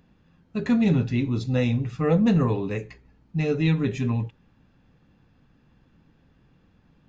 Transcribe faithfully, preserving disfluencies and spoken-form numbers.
The community was named for a mineral lick near the original